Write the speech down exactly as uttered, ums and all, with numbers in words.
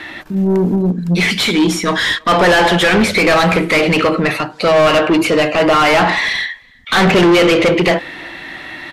Mm, difficilissimo, ma poi l'altro giorno mi spiegava anche il tecnico che mi ha fatto la pulizia della caldaia, anche lui ha dei tempi da